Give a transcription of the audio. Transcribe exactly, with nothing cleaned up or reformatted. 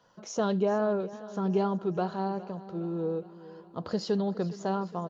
Que c'est un gars, heu, c'est un gars un peu baraque, un peu, heu, impressionnant comme ça, enfin